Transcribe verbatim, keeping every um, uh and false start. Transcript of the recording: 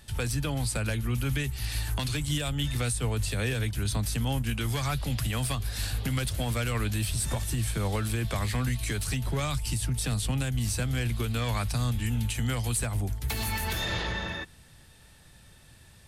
Présidence à l'Aglo deux B. André Guillarmic va se retirer avec le sentiment du devoir accompli. Enfin, nous mettrons en valeur le défi sportif relevé par Jean-Luc Tricoire qui soutient son ami Samuel Gonor atteint d'une tumeur au cerveau.